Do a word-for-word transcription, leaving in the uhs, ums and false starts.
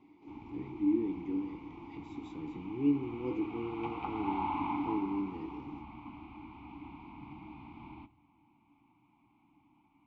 Like, do you enjoy exercising? You mean what do, what, what, what, do you, what do you mean that?